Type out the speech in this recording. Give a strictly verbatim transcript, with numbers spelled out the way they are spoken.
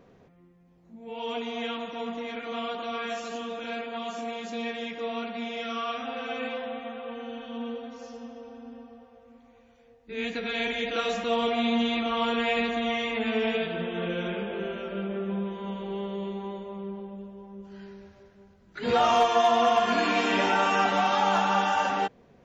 Quoniam confirmata est super nos misericordia eius, et veritas Domini